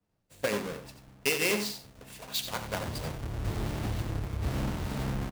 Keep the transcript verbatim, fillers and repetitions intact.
favorite. It is the Flashback Banter.